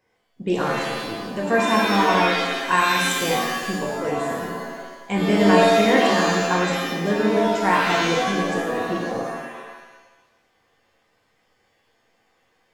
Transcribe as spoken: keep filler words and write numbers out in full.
Be honest with you. The first half of my life, I spent people pleasing, and then in my spare time, I was literally trapped by the opinions of other people.